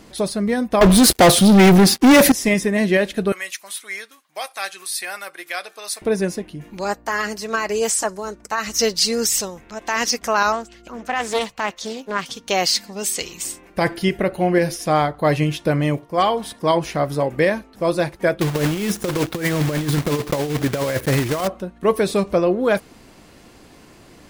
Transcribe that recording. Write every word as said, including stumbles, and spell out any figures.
socioambiental dos espaços livres e eficiência energética do ambiente construído. Boa tarde, Luciana. Obrigada pela sua presença aqui. Boa tarde, Marissa. Boa tarde, Edilson. Boa tarde, Cláudio. É um prazer estar aqui no ArchiCast com vocês. Está aqui para conversar com a gente também o Klaus, Klaus Chaves Alberto. Klaus é arquiteto urbanista, doutor em urbanismo pelo ProUrb da U F R J, professor pela U F